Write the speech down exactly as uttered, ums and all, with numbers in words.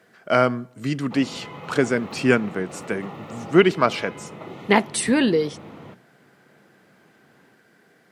ähm, wie du dich präsentieren willst. Würde ich mal schätzen. Natürlich.